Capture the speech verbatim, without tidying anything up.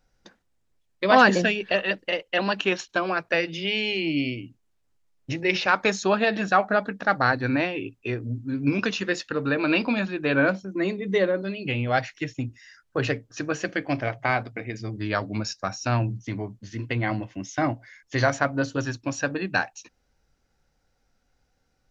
Eu acho que isso Olha, aí é, é, é uma questão até de, de deixar a pessoa realizar o próprio trabalho, né? Eu nunca tive esse problema nem com minhas lideranças, nem liderando ninguém. Eu acho que, assim, poxa, se você foi contratado para resolver alguma situação, desenvol- desempenhar uma função, você já sabe das suas responsabilidades.